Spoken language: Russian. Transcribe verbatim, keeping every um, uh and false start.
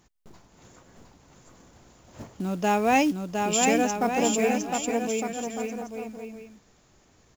Ну давай, ну давай, еще раз попробуем.